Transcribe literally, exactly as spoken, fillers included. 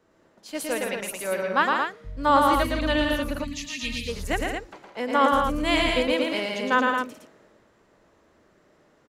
Bir şey söylemek istiyorum ben. Nazlı ile bunlar arasında konuşmuş geçti bizim. E, Nazlı dinle benim e, cümlem